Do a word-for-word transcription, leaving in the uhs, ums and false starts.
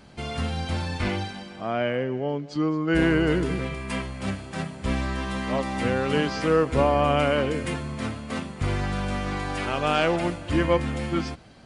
I want to live, not merely survive, and I won't give up this